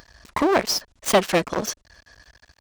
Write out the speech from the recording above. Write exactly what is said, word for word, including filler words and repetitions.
"Of course," said Freckles.